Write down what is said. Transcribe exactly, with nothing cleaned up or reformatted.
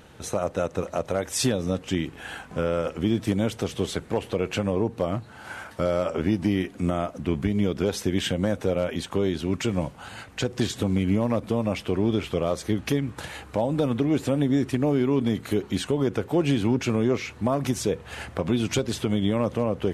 atrakcija, znači vidjeti nešto što se prosto rečeno rupa vidi na dubini od dvesta i više metara, iz koje je izvučeno četiristo miliona tona što rude, što raskrivke, pa onda na drugoj strani vidjeti novi rudnik iz koga je također izvučeno još malkice, pa blizu četiristo miliona tona, to je